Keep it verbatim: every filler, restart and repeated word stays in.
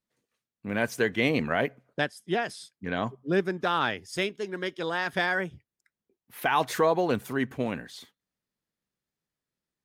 I mean, that's their game, right? That's yes. You know, live and die. Same thing to make you laugh, Harry. Foul trouble and three pointers.